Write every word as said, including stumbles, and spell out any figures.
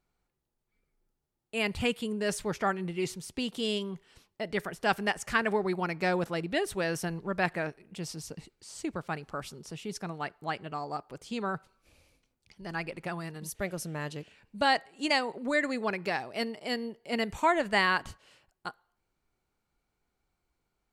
and taking this, we're starting to do some speaking at different stuff. And that's kind of where we want to go with Lady Bizwiz. And Rebecca just is a super funny person. So she's going to like lighten it all up with humor. And then I get to go in and sprinkle some magic. But, you know, where do we want to go? And, and, and in part of that, uh,